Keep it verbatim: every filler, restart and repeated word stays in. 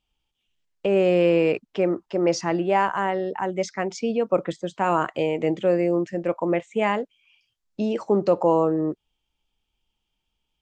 eh, que, que me salía al, al descansillo, porque esto estaba eh, dentro de un centro comercial y junto con,